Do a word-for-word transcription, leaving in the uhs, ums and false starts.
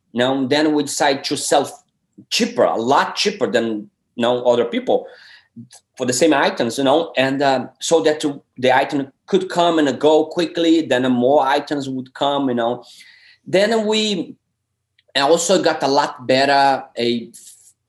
You know, then we decide to sell cheaper, a lot cheaper than you know other people for the same items. You know, and uh, so that the item could come and go quickly. Then more items would come. You know, then we also got a lot better a